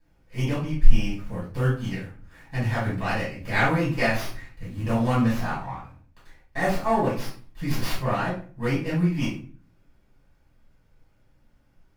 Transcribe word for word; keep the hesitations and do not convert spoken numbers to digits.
A W P for third year and have invited a gallery of guests that you don't want to miss out on. As always, please subscribe, rate, and review.